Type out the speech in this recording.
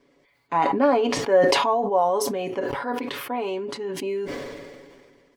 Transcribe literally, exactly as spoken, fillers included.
At night, the tall walls made the perfect frame to view